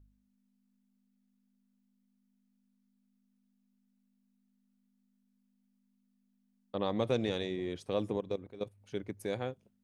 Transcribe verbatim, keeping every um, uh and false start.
انا عامه يعني اشتغلت برضه قبل كده في شركه سياحه.